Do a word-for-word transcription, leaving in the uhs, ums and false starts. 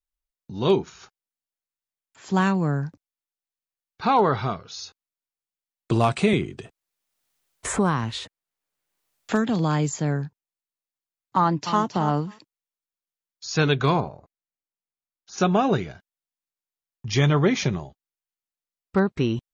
Loaf. Flower. Powerhouse. Blockade. Slash. Fertilizer. On top, On top of. Senegal. Somalia. Generational. Burpee.